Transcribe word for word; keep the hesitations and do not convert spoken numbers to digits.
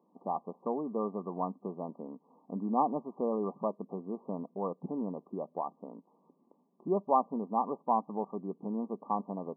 casts are solely those of the ones presenting and do not necessarily reflect the position or opinion of T F Blockchain. T F Blockchain is not responsible for the opinions or content of its